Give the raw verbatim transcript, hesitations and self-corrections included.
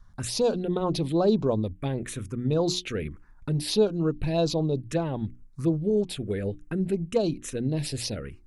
a certain amount of labour on the banks of the mill stream, and certain repairs on the dam, the water wheel, and the gates are necessary.